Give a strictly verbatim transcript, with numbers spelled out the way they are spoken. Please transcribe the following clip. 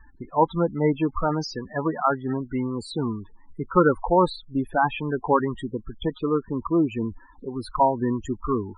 the ultimate major premise in every argument being assumed. It could, of course, be fashioned according to the particular conclusion it was called in to prove.